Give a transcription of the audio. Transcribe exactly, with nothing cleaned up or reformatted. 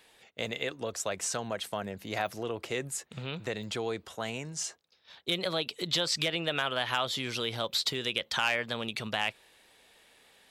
And it looks like so much fun if you have little kids mm-hmm. that enjoy planes. In, like, just getting them out of the house usually helps, too. They get tired, then when you come back.